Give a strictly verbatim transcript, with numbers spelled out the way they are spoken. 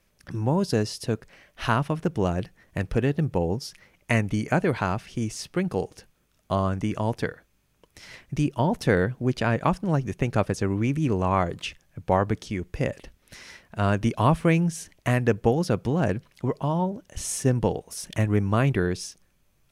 Moses took half of the blood and put it in bowls, and the other half he sprinkled on the altar. The altar, which I often like to think of as a really large barbecue pit, uh, the offerings and the bowls of blood were all symbols and reminders